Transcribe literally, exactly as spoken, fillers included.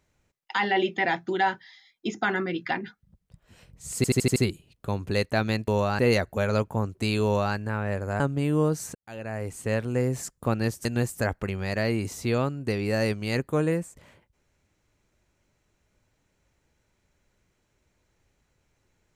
a la literatura hispanoamericana. Sí, sí, sí, sí, completamente de acuerdo contigo, Ana, ¿verdad? Amigos, agradecerles con esta nuestra primera edición de Vida de Miércoles.